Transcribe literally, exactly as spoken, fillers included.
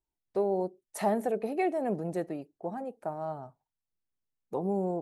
또 자연스럽게 해결되는 문제도 있고 하니까 너무